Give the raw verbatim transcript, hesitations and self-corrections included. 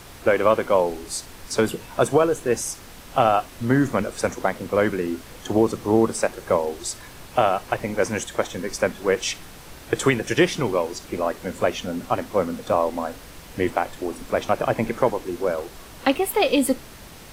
a load of other goals. So as, as well as this uh, movement of central banking globally towards a broader set of goals, uh, I think there's an interesting question of the extent to which, between the traditional goals, if you like, of inflation and unemployment, the dial might move back towards inflation. I, th- I think it probably will. I guess there is a